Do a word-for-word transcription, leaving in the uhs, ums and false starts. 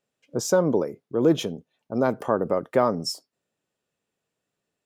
assembly, religion, and that part about guns.